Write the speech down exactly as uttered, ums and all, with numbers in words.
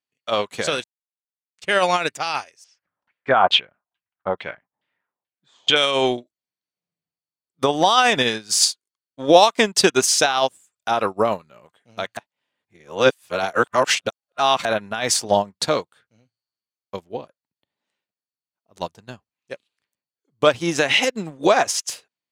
Okay. So Carolina ties. Gotcha. Okay. So the line is walking to the south out of Roanoke. Mm-hmm. Like you live at had a nice long toke mm-hmm. of what? I'd love to know. Yep. But he's a heading west